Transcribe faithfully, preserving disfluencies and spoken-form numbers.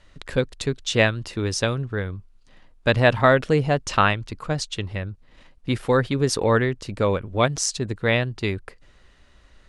Cook took Jem to his own room, but had hardly had time to question him before he was ordered to go at once to the Grand Duke.